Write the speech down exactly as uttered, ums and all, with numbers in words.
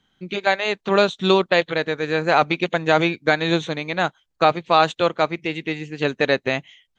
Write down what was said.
उनके गाने थोड़ा स्लो टाइप रहते थे, जैसे अभी के पंजाबी गाने जो सुनेंगे ना, काफी फास्ट और काफी तेजी तेजी से चलते रहते हैं।